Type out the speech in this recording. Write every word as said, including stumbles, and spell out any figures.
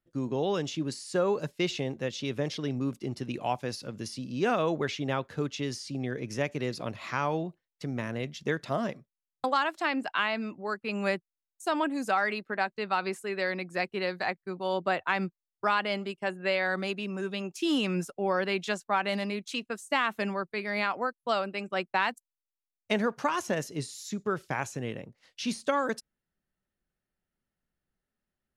Google, and she was so efficient that she eventually moved into the office of the C E O, where she now coaches senior executives on how to manage their time. A lot of times I'm working with someone who's already productive. Obviously, they're an executive at Google, but I'm brought in because they're maybe moving teams, or they just brought in a new chief of staff and we're figuring out workflow and things like that. And her process is super fascinating. She starts